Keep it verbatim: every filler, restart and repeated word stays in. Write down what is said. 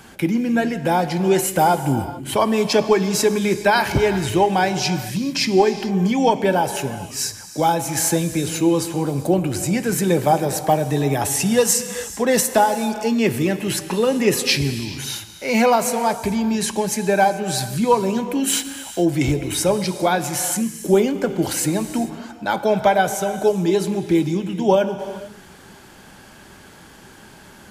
Criminalidade no estado. Somente a Polícia Militar realizou mais de vinte e oito mil operações. Quase cem pessoas foram conduzidas e levadas para delegacias por estarem em eventos clandestinos. Em relação a crimes considerados violentos, houve redução de quase cinquenta por cento na comparação com o mesmo período do ano